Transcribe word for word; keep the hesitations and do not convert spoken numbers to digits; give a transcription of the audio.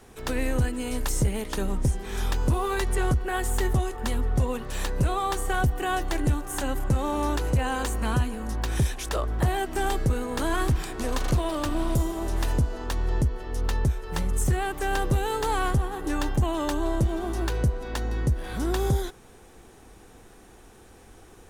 Было не всерьез. Уйдет на сегодня боль, но завтра вернется вновь. Я знаю, что это была любовь. Ведь это была любовь.